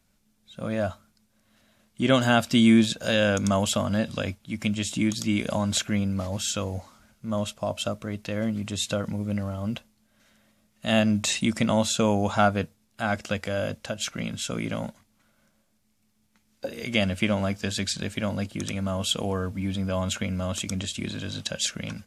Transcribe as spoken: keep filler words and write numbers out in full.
So yeah, you don't have to use a mouse on it. Like, you can just use the on-screen mouse. So mouse pops up right there and you just start moving around. And you can also have it act like a touchscreen, so you don't, again, if you don't like this, if you don't like using a mouse or using the on-screen mouse, you can just use it as a touchscreen.